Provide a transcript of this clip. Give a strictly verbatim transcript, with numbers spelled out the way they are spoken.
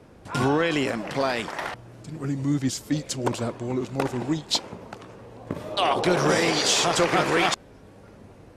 Brilliant play. Didn't really move his feet towards that ball, it was more of a reach. Oh, good reach. Talking of reach.